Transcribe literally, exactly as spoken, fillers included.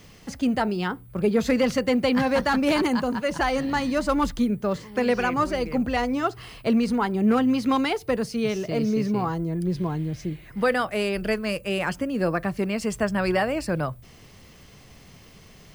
Es quinta mía, porque yo soy del setenta y nueve también, entonces Aedma y yo somos quintos. Celebramos bien, eh, cumpleaños el mismo año, no el mismo mes, pero sí el, sí, el sí, mismo sí. año, el mismo año, sí. Bueno, eh, Redme, eh, ¿has tenido vacaciones estas Navidades o no?